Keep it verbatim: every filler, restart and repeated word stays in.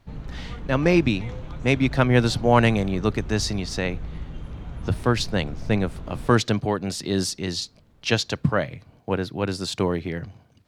Now maybe, maybe you come here this morning and you look at this and you say, the first thing, the thing of, of first importance is is just to pray. What is what is the story here?